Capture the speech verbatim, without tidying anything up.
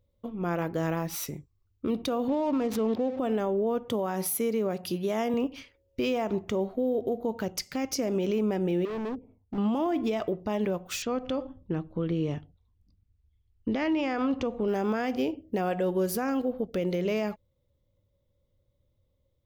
Malagarasi. Mto huu umezungukwa na uoto wa asili wa kijani. Pia mto huu uko katikati ya milima miwili, mmoja upande wa kushoto na kulia. Ndani ya mto kuna maji na wadogo zangu hupendelea